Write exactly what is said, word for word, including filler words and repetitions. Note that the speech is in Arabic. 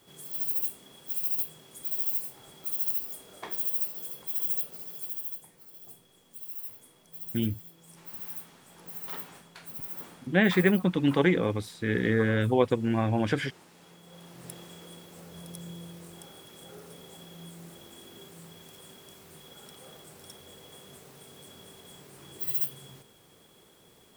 مم. ماشي، دي ممكن تكون طريقة، بس آه، هو طب ما هو ما شافش.